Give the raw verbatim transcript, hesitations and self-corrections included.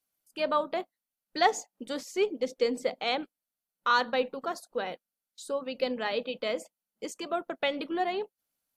इसके अबाउट है, प्लस जो सी डिस्टेंस है एम आर बाई टू का square, so we can write it as, इसके अबाउट परपेंडिकुलर है,